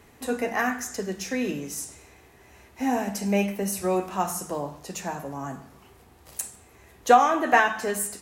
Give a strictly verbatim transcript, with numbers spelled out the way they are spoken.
took an axe to the trees to make this road possible to travel on. John the Baptist